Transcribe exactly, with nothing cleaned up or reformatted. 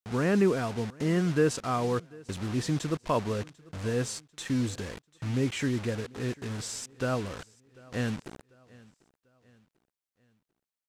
brand new album, In This Hour, is releasing to the public this Tuesday. Make sure you get it. It is stellar. And